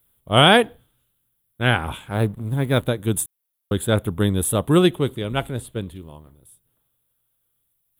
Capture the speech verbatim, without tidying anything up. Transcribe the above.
All right? Now, I, I got that good stuff. I have to bring this up really quickly. I'm not going to spend too long on this.